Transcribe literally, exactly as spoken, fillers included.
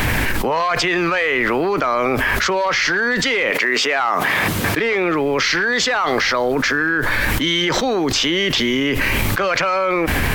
我今为汝等说十界之相，令汝十相手持，以护其体，各称